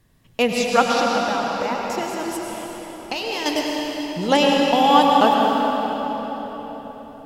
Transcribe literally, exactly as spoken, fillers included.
instruction about baptisms, and laying on of